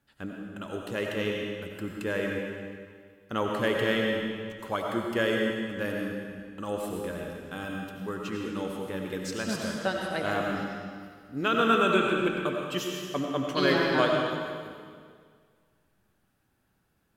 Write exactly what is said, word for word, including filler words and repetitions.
An, an okay game, a good game, an okay game, quite good game, and then an awful game. And we're due an awful game against Leicester. Don't like um, no, no, no, no, no, no, I'm just, I'm, I'm trying yeah. to, like...